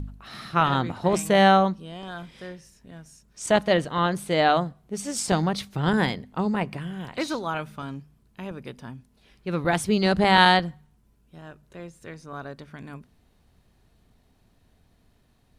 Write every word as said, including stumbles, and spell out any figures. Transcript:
Um, wholesale. Yeah, there's, yes. Stuff that is on sale. This is so much fun. Oh, my gosh. It's a lot of fun. I have a good time. You have a recipe notepad. Yeah, there's there's a lot of different note.